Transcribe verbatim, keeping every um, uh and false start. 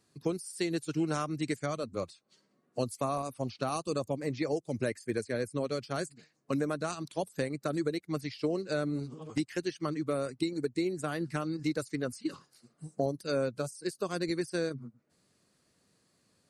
Kunstszene zu tun haben, die gefördert wird. Und zwar vom Staat oder vom N G O-Komplex, wie das ja jetzt neudeutsch heißt. Und wenn man da am Tropf hängt, dann überlegt man sich schon, ähm, wie kritisch man über gegenüber denen sein kann, die das finanzieren. Und äh, das ist doch eine gewisse